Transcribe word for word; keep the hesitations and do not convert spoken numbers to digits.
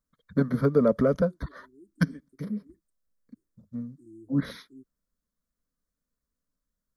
Empezando La Plata. Ujú. Uy,